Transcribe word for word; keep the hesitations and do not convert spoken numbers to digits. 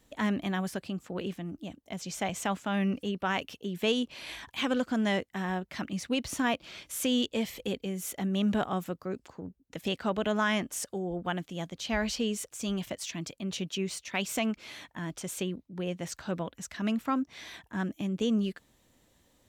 Um, and I was looking for even, yeah, as you say, cell phone, e-bike, E V. Have a look on the uh, company's website, see if it is a member of a group called the Fair Cobalt Alliance or one of the other charities, seeing if it's trying to introduce tracing uh, to see where this cobalt is coming from. Um, and then you